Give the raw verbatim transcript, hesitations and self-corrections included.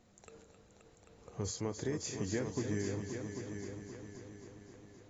Смотреть «Я худею».